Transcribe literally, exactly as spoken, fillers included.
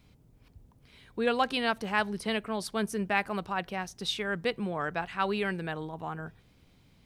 We are lucky enough to have Lieutenant Colonel Swenson back on the podcast to share a bit more about how he earned the Medal of Honor.